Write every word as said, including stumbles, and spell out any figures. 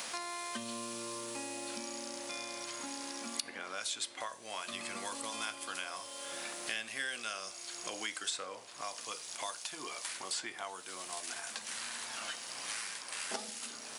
Okay, that's just part one. You can work on that for now. And here in a, a week or so, I'll put part two up. We'll see how we're doing on that.